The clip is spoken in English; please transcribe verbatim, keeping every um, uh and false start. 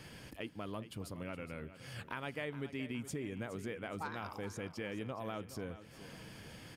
ate my lunch or something, I don't know. And I gave him a D D T, and that was it. That was wow. enough. They said, yeah, you're not allowed to